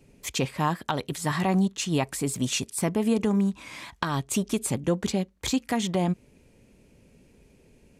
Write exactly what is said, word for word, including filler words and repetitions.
v Čechách, ale i v zahraničí, jak si zvýšit sebevědomí a cítit se dobře při každém